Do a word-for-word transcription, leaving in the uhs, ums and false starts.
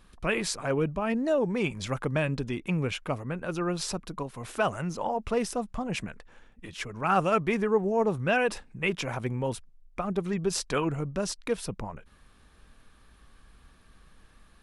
place I would by no means recommend to the English government as a receptacle for felons or place of punishment. It should rather be the reward of merit, nature having most bountifully bestowed her best gifts upon it.